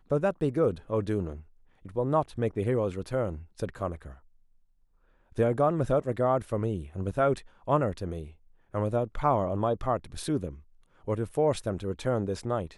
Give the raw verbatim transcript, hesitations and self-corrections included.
"Though that be good, O Duanan, it will not make the heroes return," said Connachar. "They are gone without regard for me, and without honour to me, and without power on my part to pursue them, or to force them to return this night.